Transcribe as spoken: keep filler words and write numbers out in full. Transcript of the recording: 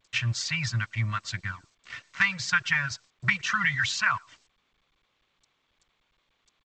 season a few months ago. Things such as be true to yourself,